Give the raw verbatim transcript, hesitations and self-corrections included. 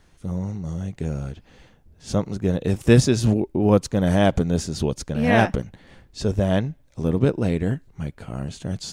Oh my God, something's gonna. If this is w- what's gonna happen, this is what's gonna yeah. happen. So then, a little bit later, my car starts